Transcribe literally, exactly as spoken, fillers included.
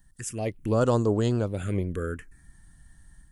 It's like blood on the wing of a hummingbird.